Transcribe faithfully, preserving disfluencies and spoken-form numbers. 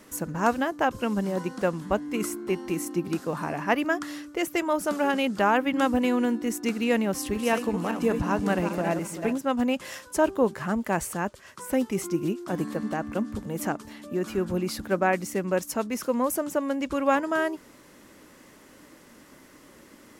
सम्भावना तापक्रम भने अधिकतम बत्तीस तेत्तीस डिग्रीको हाराहारीमा। त्यस्तै मौसम रहने डार्विनमा भने उन्तिस डिग्री अनि अस्ट्रेलियाको मध्य भागमा रहेको एलिस स्प्रिङ्समा भने चर्को घामका साथ सैंतिस डिग्री अधिकतम तापक्रम पुग्नेछ। यो थियो भोलि शुक्रबार डिसेम्बर छब्बीसको मौसम सम्बन्धी पूर्वानुमान।